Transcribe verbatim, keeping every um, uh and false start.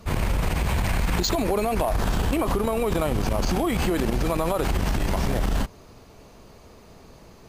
でしかもこれなんか今車動いてないんですが、すごい勢いで水が流れてきていますね。